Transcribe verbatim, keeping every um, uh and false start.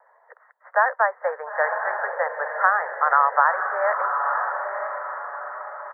Start by saving thirty-three percent with Prime on all body care and